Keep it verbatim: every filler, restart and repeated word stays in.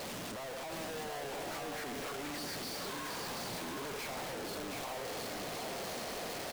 by humble country priests, little chapels and showers.